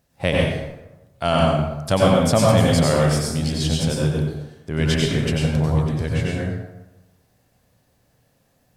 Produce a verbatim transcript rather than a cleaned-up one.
hey, um, someone, some famous artist, musician said that the rich get richer and the poor get the picture.